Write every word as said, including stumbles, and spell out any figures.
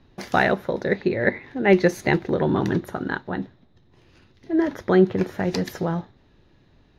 file folder here, and I just stamped little moments on that one. And that's blank inside as well.